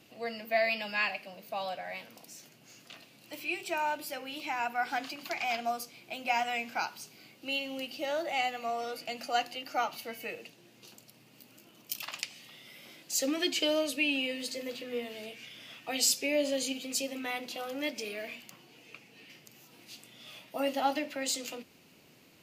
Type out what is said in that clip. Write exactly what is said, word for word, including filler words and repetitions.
we're very nomadic and we followed our animals. The few jobs that we have are hunting for animals and gathering crops, meaning we killed animals and collected crops for food. Some of the tools we used in the community are spears, as you can see the man killing the deer, or the other person from